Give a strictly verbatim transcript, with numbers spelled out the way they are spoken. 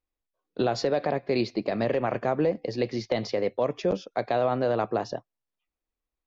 La seva característica més remarcable és l'existència de porxos a cada banda de la plaça.